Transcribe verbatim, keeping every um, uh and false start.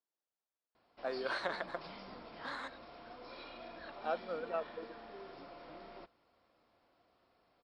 ايوه. قعدنا نلعب.